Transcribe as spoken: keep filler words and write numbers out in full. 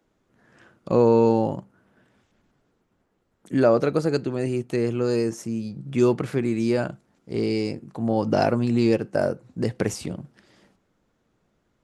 O la otra cosa que tú me dijiste es lo de si yo preferiría eh, como dar mi libertad de expresión.